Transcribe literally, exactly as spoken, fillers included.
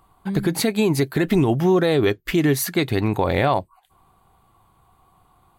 근데 음. 그 책이 이제 그래픽 노블의 외피를 쓰게 된 거예요.